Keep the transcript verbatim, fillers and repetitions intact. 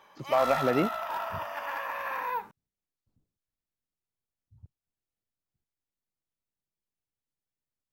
تطلعوا الرحله دي.